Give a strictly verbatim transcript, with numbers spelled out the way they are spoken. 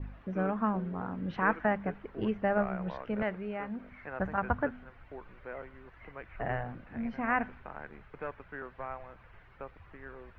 بصراحة هما مش عارفة كانت ايه سبب المشكلة دي يعني، بس اعتقد آه مش عارف